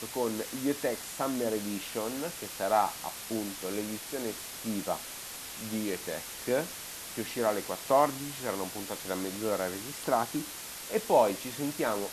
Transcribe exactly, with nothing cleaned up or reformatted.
con IoTeX Summer Edition, che sarà appunto l'edizione estiva di IoTeX, che uscirà alle quattordici, saranno puntate da mezz'ora registrati, e poi ci sentiamo